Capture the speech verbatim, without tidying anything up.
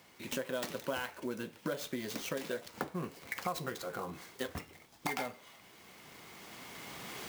You can check it out at the back where the recipe is. It's right there. Hmm. Awesome Bricks dot com. Yep. You're done.